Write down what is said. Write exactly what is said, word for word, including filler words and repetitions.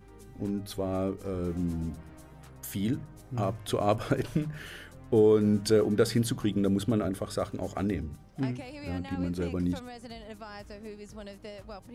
und zwar ähm, viel mhm. abzuarbeiten. Und äh, um das hinzukriegen, da muss man einfach Sachen auch annehmen, okay, ja, die man selber nicht.